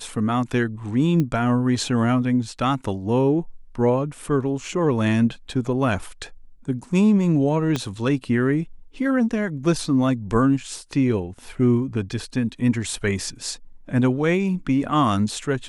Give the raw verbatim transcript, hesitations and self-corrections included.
from out their green bowery surroundings dot the low, broad, fertile shoreland to the left. The gleaming waters of Lake Erie here and there glisten like burnished steel through the distant interspaces, and away beyond stretches